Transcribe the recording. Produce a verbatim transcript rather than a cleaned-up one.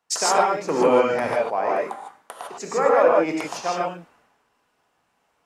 starting to learn how to play, it's a great idea to challenge